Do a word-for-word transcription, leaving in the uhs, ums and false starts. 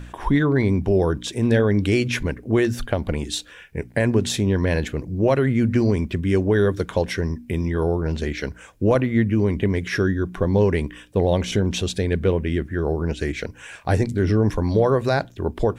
querying boards in their engagement with companies and with senior management. What are you doing to be aware of the culture in, in your organization? What are you doing to make sure you're promoting the long-term sustainability of your organization? I think there's room for more of that. The report